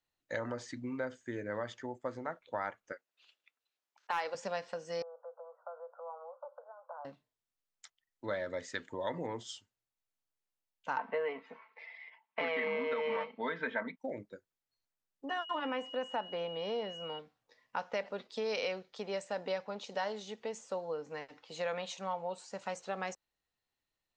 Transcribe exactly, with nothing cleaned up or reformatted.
É uma segunda-feira. Eu acho que eu vou fazer na quarta. Tá, e você vai fazer... Pretende fazer pro almoço ou pro jantar? Ué, vai ser pro almoço. Tá, beleza. Porque é... muda alguma coisa, já me conta. Não, é mais pra saber mesmo. Até porque eu queria saber a quantidade de pessoas, né? Porque geralmente no almoço você faz pra mais